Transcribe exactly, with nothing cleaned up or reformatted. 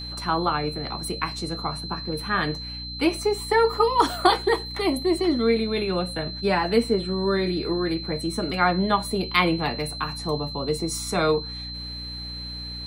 tell lies, and it obviously etches across the back of his hand. This is so cool. I love this. This is really, really awesome. Yeah, this is really, really pretty. Something I've not seen anything like this at all before. This is so